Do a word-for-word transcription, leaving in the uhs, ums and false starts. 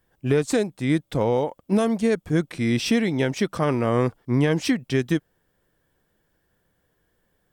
레센 디토 남게 벽이 시링 냠시 칸랑 냠시 제디